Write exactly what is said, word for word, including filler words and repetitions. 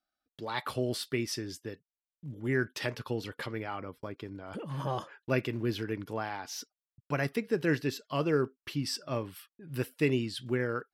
black hole spaces that weird tentacles are coming out of, like in uh, uh-huh. like in Wizard and Glass. But I think that there's this other piece of the Thinnies where